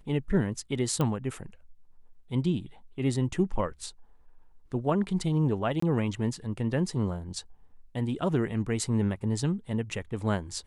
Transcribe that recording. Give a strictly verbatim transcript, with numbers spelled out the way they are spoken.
In appearance, it is somewhat different. Indeed, it is in two parts, the one containing the lighting arrangements and condensing lens, and the other embracing the mechanism and objective lens.